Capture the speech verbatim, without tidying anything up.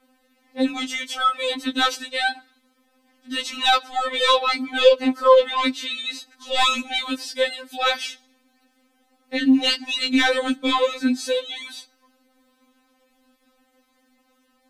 And would you turn me into dust again? Did you not pour me out like milk and curl me like cheese, clothe me with skin and flesh, and knit me together with bones and sinews?